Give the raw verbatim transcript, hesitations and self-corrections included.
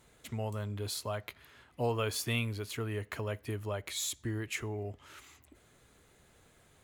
more than just like all those things. It's really a collective, like spiritual